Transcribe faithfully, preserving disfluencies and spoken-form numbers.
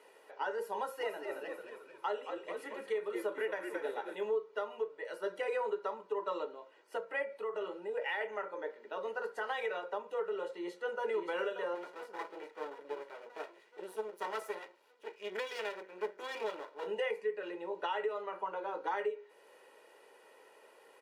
ಆದ್ರೆ ಸಮಸ್ಯೆ ಏನಂತಂದ್ರೆ ಅಲ್ಲಿ ಎಕ್ಸಿಕ್ಯೂಟಿವ್ ಕೇಬಲ್ ಸಪರೇಟ್ ಆಗಿ ಸಿಗಲ್ಲ. ನೀವು ತಂಬ್ ಸದ್ಯಾಗೆ ಒಂದು ತಂಬ್ ಥ್ರೋಟಲ್ ಅನ್ನು ಸಪರೇಟ್ ಥ್ರೋಟಲ್ ಅನ್ನು ನೀವು ಆಡ್ ಮಾಡ್ಕೊಬೇಕಾಗುತ್ತೆ. ಅದೊಂಥರ ಚೆನ್ನಾಗಿರಲ್ಲ. ತಂಬ್ ಥ್ರೋಟಲ್ ಅಷ್ಟೇ ಎಷ್ಟಂತ ನೀವು ಬೆರಳಲ್ಲಿ ಅದನ್ನ ಪ್ರೆಸ್ ಮಾಡ್ಕೊಂಡು ಇಟ್ಕೊಂಡಿರ್ಬೇಕಾಗುತ್ತೆ. ಇದು ಸ್ವಲ್ಪ ಸಮಸ್ಯೆ. ಇದ್ರಲ್ಲಿ ಏನಾಗುತ್ತೆ ಅಂದ್ರೆ ಟೂ ಇನ್ ಒನ್ ಒಂದೇ ಎಕ್ಸಿಟ್ ಅಲ್ಲಿ ನೀವು ಗಾಡಿ ಆನ್ ಮಾಡ್ಕೊಂಡಾಗ ಗಾಡಿ